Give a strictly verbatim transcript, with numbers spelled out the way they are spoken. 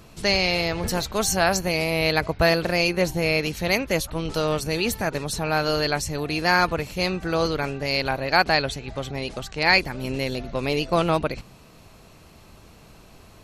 De muchas cosas de la Copa del Rey desde diferentes puntos de vista. Te hemos hablado de la seguridad, por ejemplo, durante la regata, de los equipos médicos que hay, también del equipo médico, ¿no? Por ejemplo,